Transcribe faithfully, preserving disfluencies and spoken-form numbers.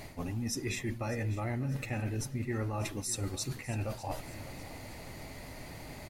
Warning is issued by Environment Canada's Meteorological Service of Canada Office.